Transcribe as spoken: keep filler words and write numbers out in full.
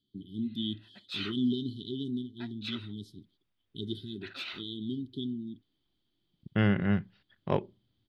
عندي العلم اللي انا هقدر ان انا اعلم بيها مثلا. ادي حاجه آه، ممكن امم أو